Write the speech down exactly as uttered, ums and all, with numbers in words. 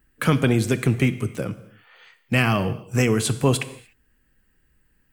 companies that compete with them. Now, they were supposed to